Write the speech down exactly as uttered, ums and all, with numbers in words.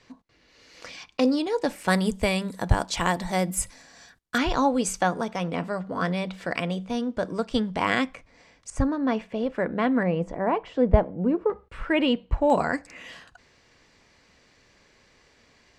And you know the funny thing about childhoods? I always felt like I never wanted for anything, but looking back, some of my favorite memories are actually that we were pretty poor.